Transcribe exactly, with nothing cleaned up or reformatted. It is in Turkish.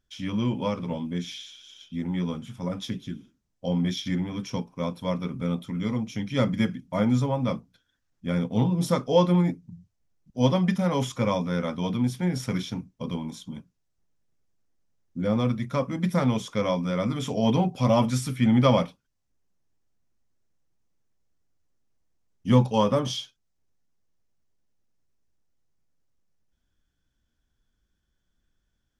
Yılı vardır, on beş yirmi yıl önce falan çekil. on beş yirmi yılı çok rahat vardır, ben hatırlıyorum. Çünkü yani bir de bir- aynı zamanda yani onun mesela o adamın o adam bir tane Oscar aldı herhalde. O adamın ismi ne? Sarışın adamın ismi. Leonardo DiCaprio bir tane Oscar aldı herhalde. Mesela o adamın Para Avcısı filmi de var. Yok, o adam ş-